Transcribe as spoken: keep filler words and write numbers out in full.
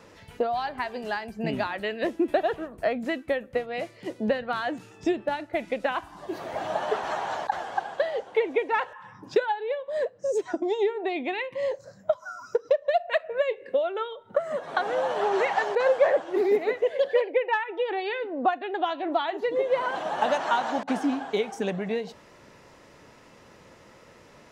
They're all having lunch in the hmm. garden and exit करते हुए दरवाजा खटखटा खटखटा जा रही हूँ, सभी यूँ देख रहे मैं खोलो अभी मुझे अंदर कर दिए खटखटा क्यों रही है, बटन दबाकर बाहर चली जा। अगर आपको किसी एक सेलिब्रिटी